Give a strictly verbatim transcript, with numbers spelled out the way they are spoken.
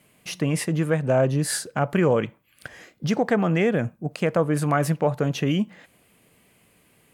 existência de verdades a priori. De qualquer maneira, o que é talvez o mais importante aí